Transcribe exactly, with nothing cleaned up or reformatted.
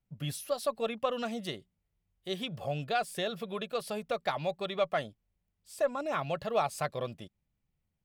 ବିଶ୍ୱାସ କରିପାରୁ ନାହିଁ ଯେ ଏହି ଭଙ୍ଗା ସେଲ୍‌ଫଗୁଡ଼ିକ ସହିତ କାମ କରିବା ପାଇଁ ସେମାନେ ଆମଠାରୁ ଆଶା କରନ୍ତି।